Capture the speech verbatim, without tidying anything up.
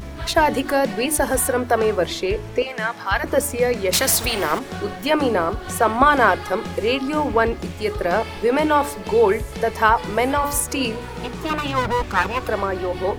षाधिकद्विसहस्रतमे वर्षे तेन भारतस्य यशस्विनाम् उद्यमिनां सम्मानार्थं रेडियो वन् इत्यत्र विमेन् आफ् गोल्ड् तथा मेन् आफ् स्टील् इत्यनयोः कार्यक्रमयोः